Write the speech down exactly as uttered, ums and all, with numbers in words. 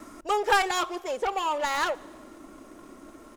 มึงเคยรอกูสี่ชั่วโมงแล้ว